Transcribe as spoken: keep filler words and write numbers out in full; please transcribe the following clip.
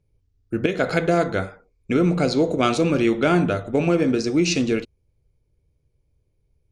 Rebecca Kadaga niwe mukazi w'okubanza omuri Uganda kuba omwebembezi w'ishengero